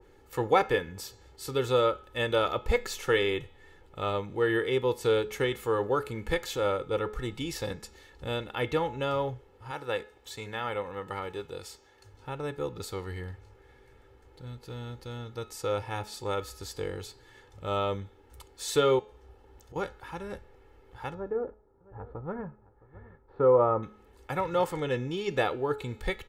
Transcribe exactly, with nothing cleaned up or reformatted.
for weapons. So there's a and a, a picks trade um, where you're able to trade for a working picks uh, that are pretty decent. And I don't know how did I see now. I don't remember how I did this. How did I build this over here? Da, da, da, that's uh, half slabs to stairs. Um, so what? How did I? How did I do it? Half slabs. Okay. So um, I don't know if I'm going to need that working pick